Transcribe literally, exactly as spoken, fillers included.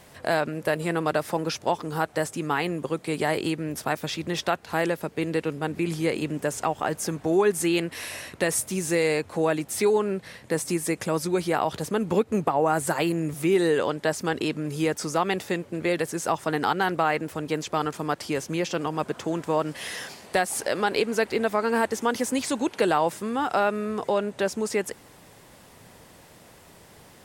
ähm, dann hier nochmal davon gesprochen hat, dass die Mainbrücke ja eben zwei verschiedene Stadtteile verbindet und man will hier eben das auch als Symbol sehen, dass diese Koalition, dass diese Klausur hier auch, dass man Brückenbauer sein will und dass man eben hier zusammenfinden will. Das ist auch von den anderen beiden, von Jens Spahn und von Matthias Mierstedt nochmal betont worden, dass man eben sagt, in der Vergangenheit ist manches nicht so gut gelaufen ähm, und das muss jetzt